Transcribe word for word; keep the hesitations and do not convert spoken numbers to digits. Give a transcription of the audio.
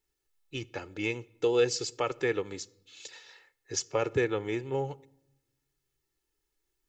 Y también todo eso es parte de lo mismo. Es parte de lo mismo